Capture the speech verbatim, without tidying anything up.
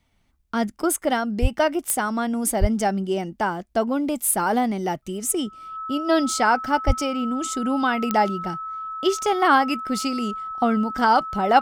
ಅದ್ಕೋಸ್ಕರ ಬೇಕಾಗಿದ್ ಸಾಮಾನು ಸರಂಜಾಮಿಗೆ ಅಂತ ತಗೊಂಡಿದ್ ಸಾಲನೆಲ್ಲ ತೀರ್ಸಿ ಇನ್ನೊಂದ್ ಶಾಖಾ ಕಚೇರಿನೂ ಶುರು ಮಾಡಿದಾಳೀಗ. ಇಷ್ಟೆಲ್ಲ ಆಗಿದ್ ಖುಷಿಲಿ ಅವ್ಳ್ ಮುಖ ಫಳ